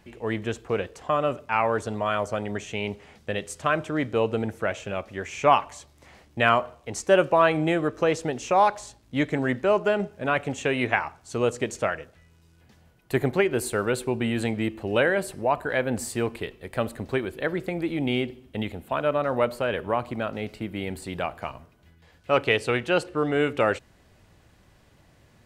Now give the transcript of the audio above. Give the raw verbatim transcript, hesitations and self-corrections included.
or you've just put a ton of hours and miles on your machine, then it's time to rebuild them and freshen up your shocks. Now, instead of buying new replacement shocks, you can rebuild them, and I can show you how. So let's get started. To complete this service, we'll be using the Polaris Walker Evans Seal Kit. It comes complete with everything that you need, and you can find it on our website at rocky mountain A T V M C dot com. Okay, so we've just removed our